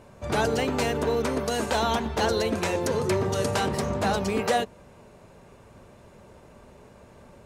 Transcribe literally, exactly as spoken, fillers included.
கலைஞர் ஒருவர்தான், கலைஞர் ஒருவர்தான் தமிழக